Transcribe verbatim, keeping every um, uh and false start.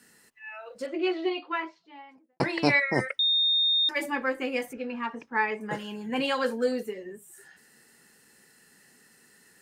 So, just in case there's any question, every year, it's my birthday, he has to give me half his prize money, and then he always loses.